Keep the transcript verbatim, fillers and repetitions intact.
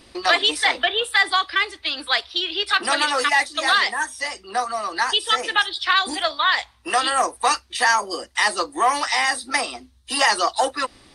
No, but he, he said, said, but he says all kinds of things. Like he, he talks no, about no, his no, childhood he actually a lot. Not said, no, no, no, not. He talks said. about his childhood a lot. No, no, no. Fuck childhood. As a grown ass man, he has an open